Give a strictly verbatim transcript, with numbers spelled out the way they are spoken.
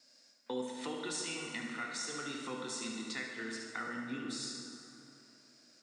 Both focusing and proximity focusing detectors are in use.